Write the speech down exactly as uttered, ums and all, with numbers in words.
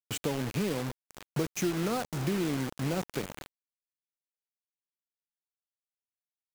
stone him, but you're not doing nothing.